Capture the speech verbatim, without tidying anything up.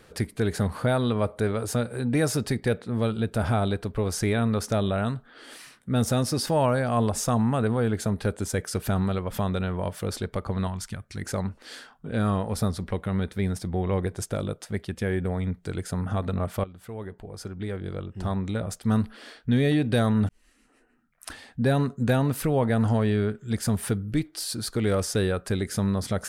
Tyckte liksom själv att det var... Så, dels så tyckte jag att det var lite härligt och provocerande att ställa den. Men sen så svarade jag alla samma. Det var ju liksom trettiosex och fem eller vad fan det nu var för att slippa kommunalskatt liksom. Ja, och sen så plockade de ut vinst i bolaget istället. Vilket jag ju då inte liksom hade några följdfrågor på. Så det blev ju väldigt mm. tandlöst. Men nu är ju den... Den, den frågan har ju liksom förbytts, skulle jag säga, till liksom någon slags